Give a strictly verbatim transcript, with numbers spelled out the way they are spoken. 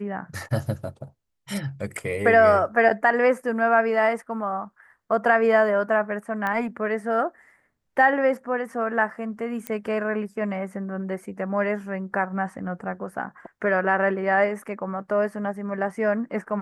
vida. Ok, Pero, ok. pero tal vez tu nueva vida es como otra vida de otra persona y por eso, tal vez por eso la gente dice que hay religiones en donde si te mueres reencarnas en otra cosa. Pero la realidad es que como todo es una simulación, es como